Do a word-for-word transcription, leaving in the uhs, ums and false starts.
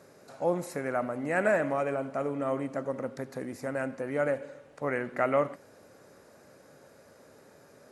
once de la mañana. Hemos adelantado una horita con respecto a ediciones anteriores por el calor.